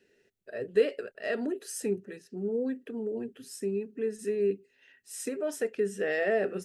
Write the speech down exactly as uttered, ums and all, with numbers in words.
É, de- é muito simples, muito, muito simples. E se você quiser,